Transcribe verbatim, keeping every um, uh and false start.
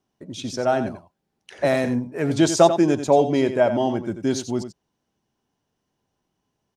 And she said, I know. And it was just something that told me at that moment that this was